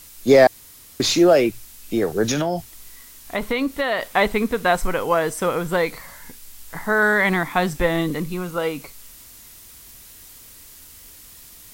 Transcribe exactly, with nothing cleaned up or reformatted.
Yeah. Was she like the original? I think that I think that that's what it was. So it was like her and her husband, and he was like